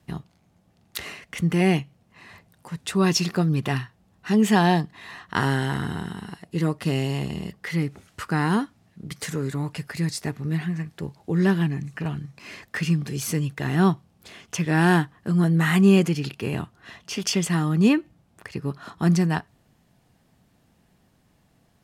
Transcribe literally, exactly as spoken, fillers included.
근데 곧 좋아질 겁니다. 항상 아 이렇게 그래프가 밑으로 이렇게 그려지다 보면 항상 또 올라가는 그런 그림도 있으니까요. 제가 응원 많이 해드릴게요. 칠칠사오 님 그리고 언제나